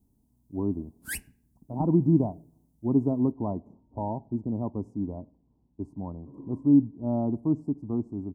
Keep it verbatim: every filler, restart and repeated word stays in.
worthy. But how do we do that? What does that look like, Paul? He's going to help us see that this morning. Let's read uh, the first six verses of